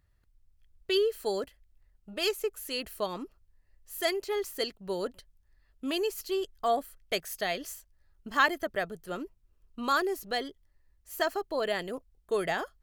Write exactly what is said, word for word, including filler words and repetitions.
P four, basic seed farm, central silk board, ministry of textiles, భారత ప్రభుత్వం, మానస్ బల్ సఫపోరాను కూడా